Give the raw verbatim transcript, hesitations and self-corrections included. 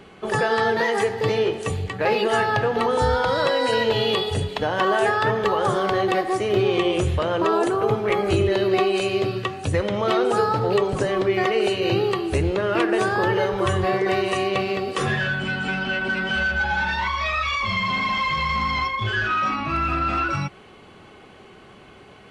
கைகாட்டும் மானே தாலாட்டும் வானகத்தே பாலோட்டும் வெண்ணிலவே செம்மாங்கு பூந்தமிழே தென்னாட குலமகளே